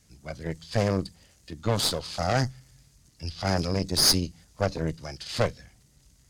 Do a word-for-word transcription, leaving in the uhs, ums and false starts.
whether it failed to go so far, and finally to see whether it went further.